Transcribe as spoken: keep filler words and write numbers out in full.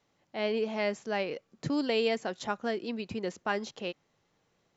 and it has like two layers of chocolate in between the sponge cake